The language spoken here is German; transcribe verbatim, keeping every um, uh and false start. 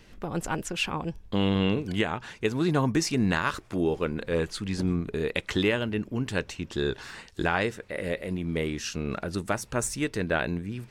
bei uns anzuschauen. Mhm, ja, jetzt muss ich noch ein bisschen nachbohren äh, zu diesem äh, erklärenden Untertitel Live äh, Animation. Also was passiert denn da? Wie